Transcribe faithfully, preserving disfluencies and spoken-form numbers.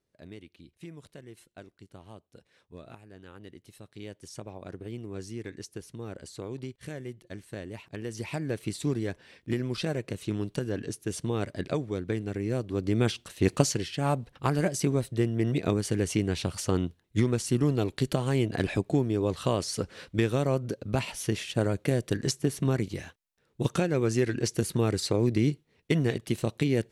أمريكي في مختلف القطاعات. وأعلن عن الاتفاقيات السبعة وأربعين وزير الاستثمار السعودي خالد الفالح الذي حل في سوريا للمشاركة في منتدى الاستثمار الأول بين الرياض ودمشق في قصر الشعب على رأس وفد من مئة وثلاثين شخصا يمثلون القطاعين الحكومي والخاص بغرض بحث الشراكات الاستثمارية. وقال وزير الاستثمار السعودي إن اتفاقية